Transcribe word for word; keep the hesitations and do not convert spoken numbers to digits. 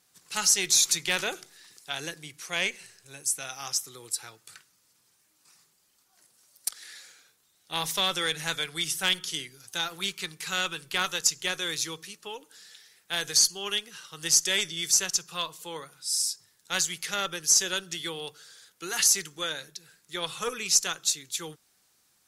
passage together. Uh, let me pray. Let's uh, ask the Lord's help. Our Father in heaven, we thank you that we can come and gather together as your people uh, this morning on this day that you've set apart for us. As we come and sit under your blessed word, your holy statutes, your